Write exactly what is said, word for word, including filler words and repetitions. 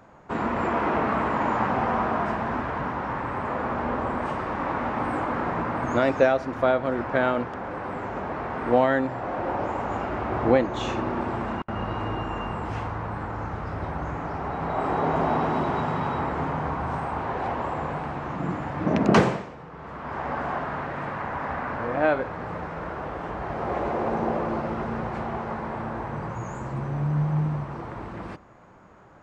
nine thousand five hundred pound Warn winch. There you have it.